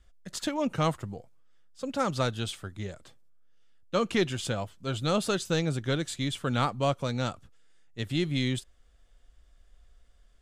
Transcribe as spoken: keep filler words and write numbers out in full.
It's too uncomfortable. Sometimes I just forget. Don't kid yourself. There's no such thing as a good excuse for not buckling up. If you've used